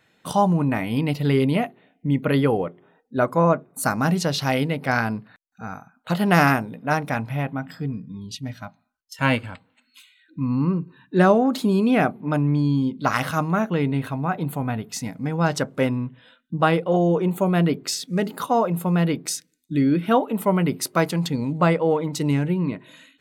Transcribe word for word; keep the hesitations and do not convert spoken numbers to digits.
ข้อมูลไหนในทะเลเนี้ยมีประโยชน์แล้วก็สามารถที่จะใช้ในการพัฒนาด้านการแพทย์มากขึ้นอย่างนี้ใช่ไหมครับใช่ครับอืมแล้วทีนี้เนี่ยมันมีหลายคำมากเลยในคำว่า informatics เนี่ยไม่ว่าจะเป็น bioinformatics medical informatics หรือ health informatics ไปจนถึง bioengineering เนี่ย